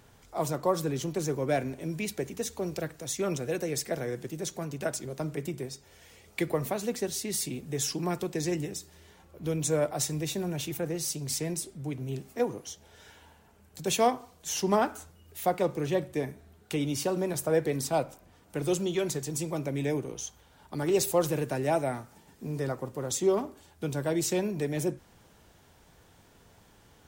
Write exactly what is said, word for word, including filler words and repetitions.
Als acords de les juntes de govern hem vist petites contractacions a dreta i esquerra de petites quantitats i no tan petites que quan fas l'exercici de sumar totes elles doncs eh, ascendeixen a una xifra de cinc-cents vuit mil euros. Tot això sumat fa que el projecte que inicialment estava pensat per dos milions set-cents cinquanta mil euros amb aquell esforç de retallada de la corporació doncs acabi sent de més de